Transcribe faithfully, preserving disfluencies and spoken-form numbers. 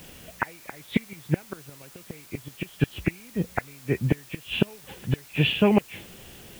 I, I see these numbers. I'm like, okay, is it just the speed? I mean, they're just so there's just so much